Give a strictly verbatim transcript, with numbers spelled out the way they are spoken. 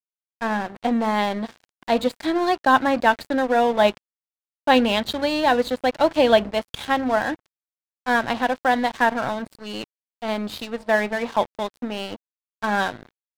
Um, and then I just kind of like got my ducks in a row, like financially. I was just like, okay, like this can work. Um, I had a friend that had her own suite, and she was very, very helpful to me. Um,